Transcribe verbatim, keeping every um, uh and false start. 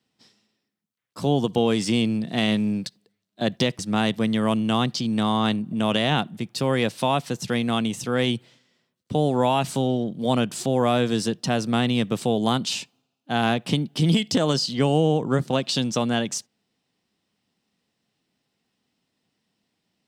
call the boys in and a deck is made when you're on ninety-nine not out. Victoria five for three ninety-three. Paul Rifle wanted four overs at Tasmania before lunch. Uh, can can you tell us your reflections on that experience?